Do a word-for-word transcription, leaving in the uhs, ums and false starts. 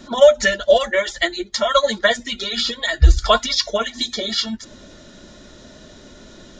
Morton orders an internal investigation at the Scottish Qualifications